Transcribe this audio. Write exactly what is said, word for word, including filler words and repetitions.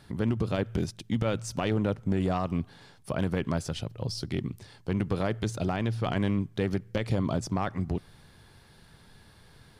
Wenn du bereit bist, über zweihundert Milliarden für eine Weltmeisterschaft auszugeben, wenn du bereit bist, alleine für einen David Beckham als Markenbote